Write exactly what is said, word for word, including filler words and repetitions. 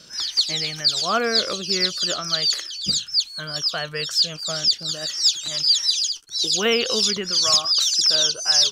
anything. And then the water over here, put it on like, I don't know, like five bricks, three in front, two in back. And way overdid the rocks because I